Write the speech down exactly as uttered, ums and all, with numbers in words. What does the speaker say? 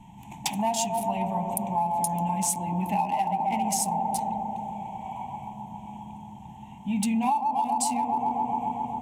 And that should flavor up the broth very nicely without adding any salt. You do not want to